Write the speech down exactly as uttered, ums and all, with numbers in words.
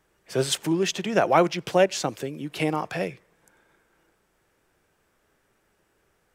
He says it's foolish to do that. Why would you pledge something you cannot pay?